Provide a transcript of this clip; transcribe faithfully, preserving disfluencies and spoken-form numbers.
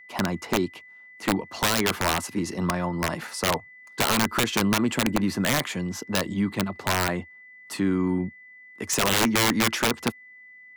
can I take to apply your philosophies in my own life? So, to honor Christian, let me try to give you some actions that you can apply to accelerate your, your trip to